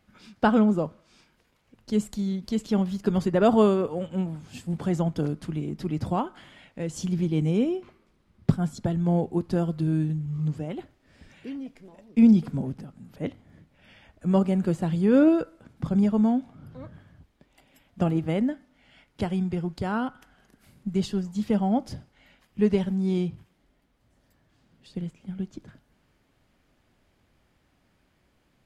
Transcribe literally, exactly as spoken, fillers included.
Parlons-en. Qu'est-ce qui, qu'est-ce qui a envie de commencer ? D'abord, euh, on, on, je vous présente euh, tous, les, tous les trois. Euh, Sylvie Lenné, principalement auteure de nouvelles. Uniquement. Uniquement auteure de nouvelles. Morgane Cossarieux, premier roman, mmh. Dans les veines. Karim Berouka, Des choses différentes. Le dernier, je te laisse lire le titre.